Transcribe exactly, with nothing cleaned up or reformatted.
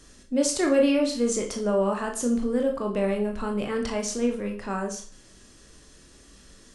Mister Whittier's visit to Lowell had some political bearing upon the anti-slavery cause.